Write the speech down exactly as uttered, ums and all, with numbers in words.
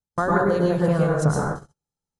Margaret laid her hand on his arm.